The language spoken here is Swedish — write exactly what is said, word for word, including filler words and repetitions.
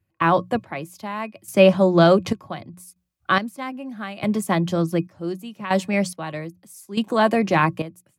out the price tag, say hello to Quince. I'm snagging high-end essentials like cozy cashmere sweaters, sleek leather jackets,